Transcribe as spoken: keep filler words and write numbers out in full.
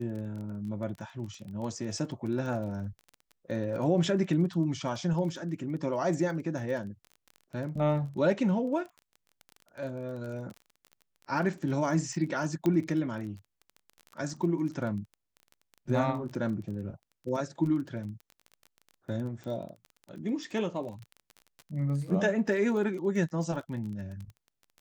ما برتاحلوش يعني. هو سياساته كلها آه، هو مش قد كلمته، مش عشان هو مش قد كلمته، لو عايز يعمل كده هيعمل، فاهم؟ اه. ولكن هو آه، عارف اللي هو عايز يسير، عايز الكل يتكلم عليه، عايز الكل يقول ترامب، زي ما اه. بنقول ترامب كده دلوقتي، هو عايز الكل يقول ترامب، فاهم؟ ف دي مشكلة طبعا. انت بالظبط. انت ايه ور- وجهة نظرك من